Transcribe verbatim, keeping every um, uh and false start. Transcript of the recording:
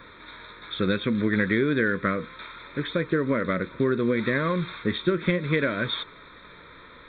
So that's what we're going to do. They're about, looks like they're what, about a quarter of the way down. They still can't hit us.